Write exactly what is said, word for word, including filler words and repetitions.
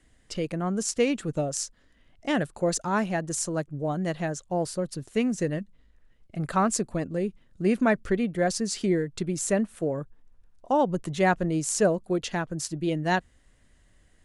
taken on the stage with us. And of course, I had to select one that has all sorts of things in it, and consequently leave my pretty dresses here to be sent for, all but the Japanese silk, which happens to be in that